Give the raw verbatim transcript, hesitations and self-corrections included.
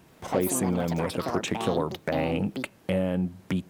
placing them with a particular bank, and be